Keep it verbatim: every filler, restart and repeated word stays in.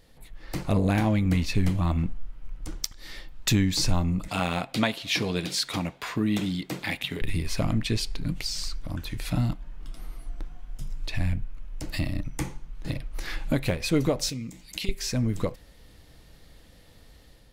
allowing me to um, do some uh, making sure that it's kind of pretty accurate here. So I'm just, oops, gone too far. Tab and there. Okay, so we've got some kicks and we've got